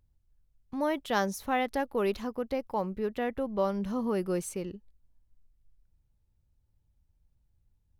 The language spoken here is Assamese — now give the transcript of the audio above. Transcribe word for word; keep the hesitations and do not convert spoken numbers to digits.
মই ট্ৰান্সফাৰ এটা কৰি থাকোঁতে কম্পিউটাৰটো বন্ধ হৈ গৈছিল।